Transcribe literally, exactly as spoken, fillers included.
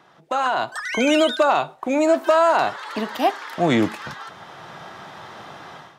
오빠! 국민 오빠! 국민 오빠! 이렇게? 어, 이렇게.